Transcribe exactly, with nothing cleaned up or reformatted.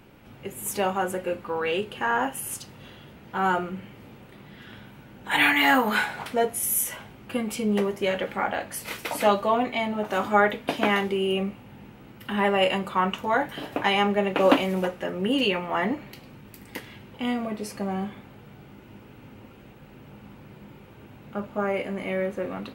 it still has like a gray cast. Um, I don't know. Let's continue with the other products. So going in with the Hard Candy highlight and contour, I am going to go in with the medium one. And we're just going to apply it in the areas I want to